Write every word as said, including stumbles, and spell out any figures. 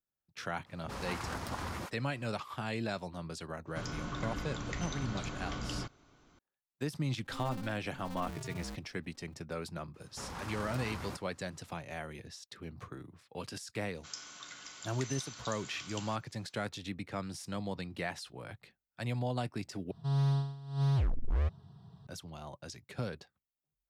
track enough data. They might know the high-level numbers around revenue and profit, but not really much else. This means you can't measure how marketing is contributing to those numbers, and you're unable to identify areas to improve or to scale. And with this approach, your marketing strategy becomes no more than guesswork, and you're more likely to work as well as it could.